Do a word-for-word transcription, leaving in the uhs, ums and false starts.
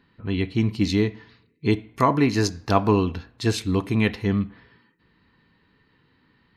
یقین کیجئے it probably just doubled just looking at him.